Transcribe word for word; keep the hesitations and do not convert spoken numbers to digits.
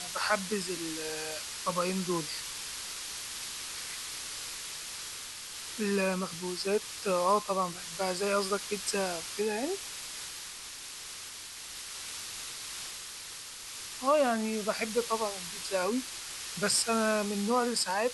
بحبذ الطبقين دول يعني. المخبوزات اه طبعا بحبها، زي قصدك بيتزا كده يعني. اه يعني بحب طبعا البيتزا أوي، بس أنا من النوع اللي ساعات